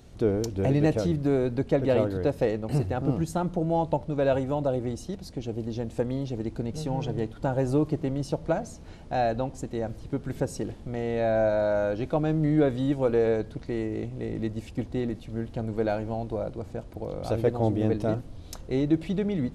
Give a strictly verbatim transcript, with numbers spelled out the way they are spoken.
De, de, Elle est native de, de, Calgary, de Calgary, tout à fait. Donc c'était un peu plus simple pour moi en tant que nouvel arrivant d'arriver ici parce que j'avais déjà une famille, j'avais des connexions, mmh. j'avais tout un réseau qui était mis sur place. Euh, donc c'était un petit peu plus facile. Mais euh, j'ai quand même eu à vivre les, toutes les, les, les difficultés, les tumultes qu'un nouvel arrivant doit, doit faire pour euh, Ça fait combien de temps? Et depuis deux mille huit.